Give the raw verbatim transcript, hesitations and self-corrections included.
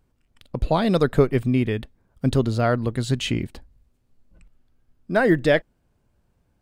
Apply another coat if needed until desired look is achieved. Now your deck